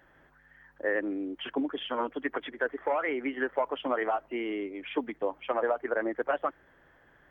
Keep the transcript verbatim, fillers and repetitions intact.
Ehm, cioè comunque si sono tutti precipitati fuori e i vigili del fuoco sono arrivati subito, sono arrivati veramente presto.